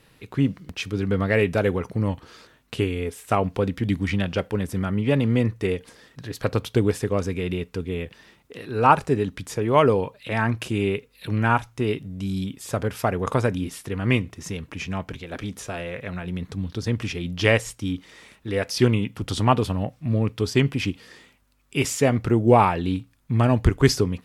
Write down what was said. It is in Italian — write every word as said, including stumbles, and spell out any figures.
E qui ci potrebbe magari aiutare qualcuno che sa un po' di più di cucina giapponese, ma mi viene in mente, rispetto a tutte queste cose che hai detto, che l'arte del pizzaiolo è anche un'arte di saper fare qualcosa di estremamente semplice, no? Perché la pizza è, è un alimento molto semplice, i gesti, le azioni tutto sommato sono molto semplici e sempre uguali, ma non per questo me-